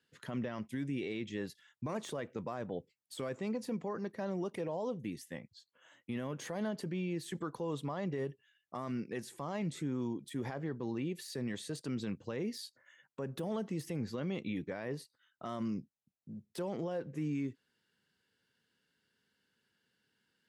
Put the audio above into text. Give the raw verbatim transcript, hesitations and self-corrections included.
come down through the ages, much like the Bible. So I think it's important to kind of look at all of these things. You know, try not to be super closed-minded. Um, it's fine to to have your beliefs and your systems in place, but don't let these things limit you, guys. Um, don't let the